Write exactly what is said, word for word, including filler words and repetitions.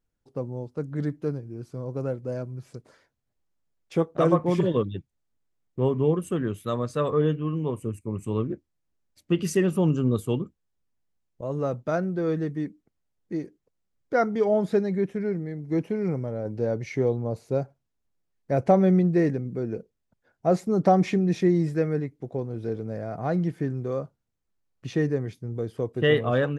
Soğukta moğukta gripten ölüyorsun. O kadar dayanmışsın. Çok Ha bak, garip bir o da şey. olabilir. Do- doğru söylüyorsun ama mesela öyle durum da söz konusu olabilir. Peki senin sonucun nasıl olur? Valla ben de öyle bir, bir ben bir on sene götürür müyüm? Götürürüm herhalde ya, bir şey olmazsa. Ya tam emin değilim böyle. Aslında tam şimdi şeyi izlemelik bu konu üzerine ya. Hangi filmdi o? Bir şey demiştin böyle sohbetin Şey, I başında. am